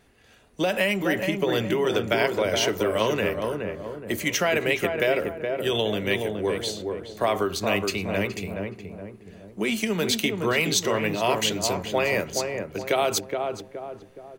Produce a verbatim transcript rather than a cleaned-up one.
Let angry Let people angry endure, endure the backlash, the backlash of their own anger. Own anger. If you try to make, it better, make it better, you'll only make, you'll it, only worse. make it worse. Proverbs nineteen nineteen. We humans we keep humans brainstorming, brainstorming options and plans, plans but God's, God's, God's, God's